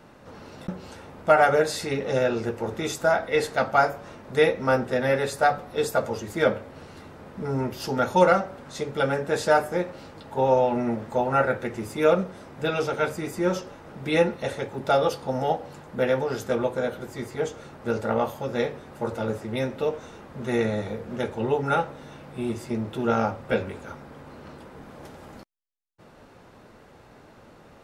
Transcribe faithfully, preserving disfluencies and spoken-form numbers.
para ver si el deportista es capaz de mantener esta, esta posición. Su mejora simplemente se hace con, con una repetición de los ejercicios bien ejecutados, como veremos este bloque de ejercicios del trabajo de fortalecimiento de, de columna y cintura pélvica.